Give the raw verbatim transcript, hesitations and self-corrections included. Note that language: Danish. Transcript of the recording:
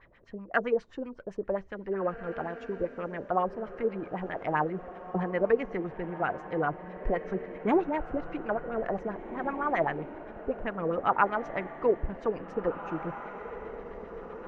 Altså, jeg synes, at Sebastian, det er jo også noget, der var to vægter nævnt. Der var også noget fedt i, at han er ærlig, og han netop ikke ser ud Pennywise eller Patrick. Ja, ja, det er fint nok, men altså, han er meget ærlig. Det kan noget, og Anders er en god person til den type.